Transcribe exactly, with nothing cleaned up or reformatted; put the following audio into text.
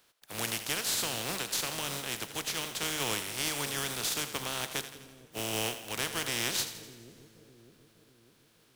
And when you get a song that someone either puts you onto or you hear when you're in the supermarket or whatever it is,